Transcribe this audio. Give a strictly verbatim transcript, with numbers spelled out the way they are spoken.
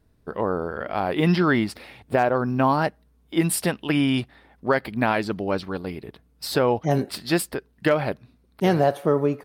or uh, injuries that are not instantly recognizable as related. So and, just go ahead. And that's where we